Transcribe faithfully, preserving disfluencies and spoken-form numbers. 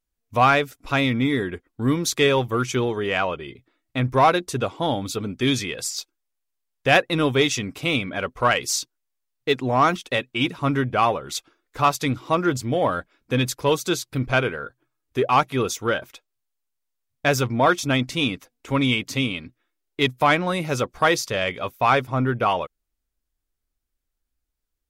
Vive pioneered room-scale virtual reality and brought it to the homes of enthusiasts. That innovation came at a price. It launched at eight hundred dollars, costing hundreds more than its closest competitor, the Oculus Rift. As of March nineteenth, twenty eighteen, it finally has a price tag of five hundred dollars.